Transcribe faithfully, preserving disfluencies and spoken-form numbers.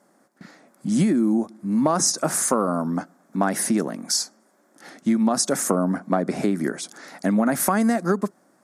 You must affirm my feelings. You must affirm my behaviors. And when I find that group of